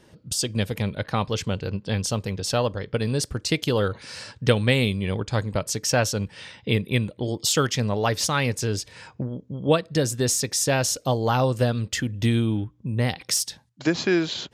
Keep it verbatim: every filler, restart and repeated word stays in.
significant accomplishment and, and something to celebrate. But in this particular domain, you know, we're talking about success and in, in search in the life sciences. What does this success allow them to do next? This is